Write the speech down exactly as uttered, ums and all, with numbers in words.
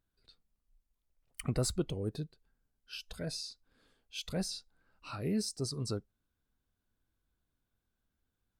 Und das bedeutet Stress. Stress heißt, dass unser